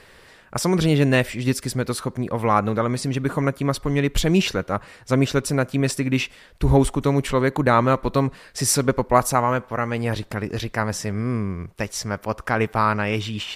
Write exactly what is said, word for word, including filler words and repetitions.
A samozřejmě, že ne vždycky jsme to schopni ovládnout, ale myslím, že bychom nad tím aspoň měli přemýšlet a zamýšlet se nad tím, jestli když tu housku tomu člověku dáme a potom si sebe poplacáváme po rameni a říkali, říkáme si, hmm, teď jsme potkali Pána Ježíše